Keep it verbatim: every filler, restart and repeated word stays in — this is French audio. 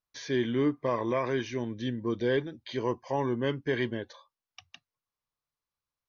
C'est le par la région d'Imboden qui reprend le même périmètre.